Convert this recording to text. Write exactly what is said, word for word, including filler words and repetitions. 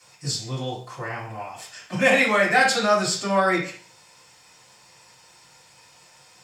his little crown off. But anyway, that's another story.